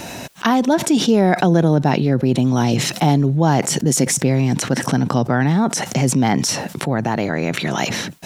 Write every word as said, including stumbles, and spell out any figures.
I'd love to hear a little about your reading life and what this experience with clinical burnout has meant for that area of your life.